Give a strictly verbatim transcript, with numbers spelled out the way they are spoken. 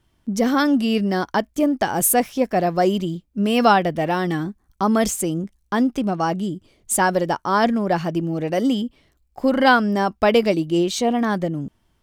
ಜಹಾಂಗೀರ್‌ನ ಅತ್ಯಂತ ಅಸಹ್ಯಕರ ವೈರಿ ಮೇವಾಡದ ರಾಣ, ಅಮರ್ ಸಿಂಗ್, ಅಂತಿಮವಾಗಿ ಸಾವಿರದ ಆರುನೂರ ಹದಿಮೂರರಲ್ಲಿ ಖುರ್ರಾಮ್‌ನ ಪಡೆಗಳಿಗೆ ಶರಣಾದನು.